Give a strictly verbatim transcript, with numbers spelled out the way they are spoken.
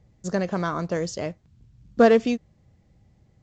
is going to come out on Thursday. But if you